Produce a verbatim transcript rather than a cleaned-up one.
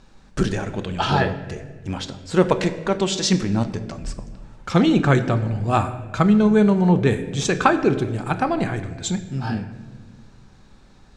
プルであることには思っていました、はい、それはやっぱ結果としてシンプルになっていったんですか？紙に書いたものは紙の上のもので実際書いてる時には頭に入るんですね、はい、